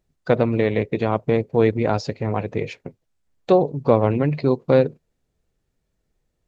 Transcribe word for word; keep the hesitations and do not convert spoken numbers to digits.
कदम ले ले कि जहाँ पे कोई भी आ सके हमारे देश में। तो गवर्नमेंट के ऊपर